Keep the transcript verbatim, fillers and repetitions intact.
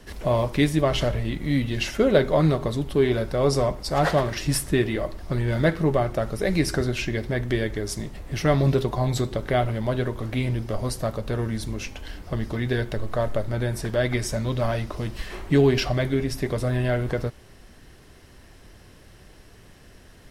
A kézdivásárhelyi ügy, és főleg annak az utóélete az az általános hisztéria, amivel megpróbálták az egész közösséget megbélyegezni, és olyan mondatok hangzottak el, hogy a magyarok a génükbe hozták a terrorizmust, amikor idejöttek a Kárpát-medencébe, egészen odáig, hogy jó, és ha megőrizték az anyanyelvüket,